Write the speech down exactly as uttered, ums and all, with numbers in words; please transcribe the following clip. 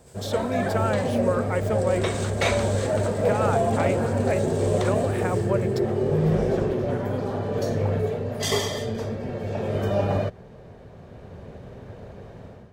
So many times where I feel like, God, I, I don't have what it takes.